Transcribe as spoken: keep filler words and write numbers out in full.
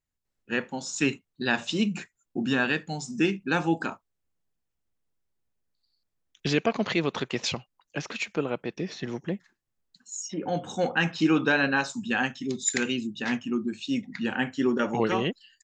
Réponse C, la figue, ou bien réponse D, l'avocat. J'ai pas compris votre question. Est-ce que tu peux le répéter, s'il vous plaît? Si on prend un kilo d'ananas, ou bien un kilo de cerise, ou bien un kilo de figue, ou bien un kilo d'avocat, oui.